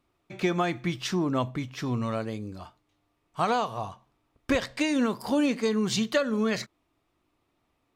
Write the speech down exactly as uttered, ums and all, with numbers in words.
Che mai picciuno picciuno la lingua. Allora, perché una cronica inusitale non è